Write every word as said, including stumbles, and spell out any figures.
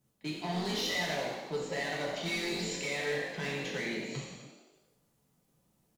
The only shadow was that of a few scattered pine trees.